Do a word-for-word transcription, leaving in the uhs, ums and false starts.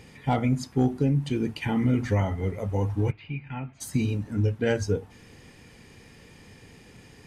having spoken to the camel-driver about what he had seen in the desert.